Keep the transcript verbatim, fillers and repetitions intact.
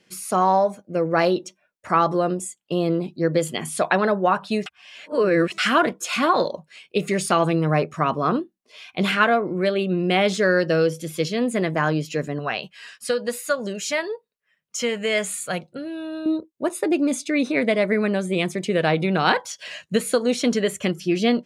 solve the right problems in your business. So I want to walk you through how to tell if you're solving the right problem and how to really measure those decisions in a values-driven way. So the solution to this, like, mm, what's the big mystery here that everyone knows the answer to that I do not? The solution to this confusion